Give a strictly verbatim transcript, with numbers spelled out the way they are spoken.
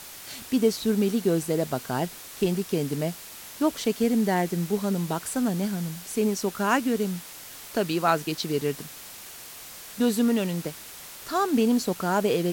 Bir de sürmeli gözlere bakar, kendi kendime, yok şekerim derdim, bu hanım baksana ne hanım, senin sokağa göre mi? Tabii vazgeçiverirdim. Gözümün önünde, tam benim sokağa ve eve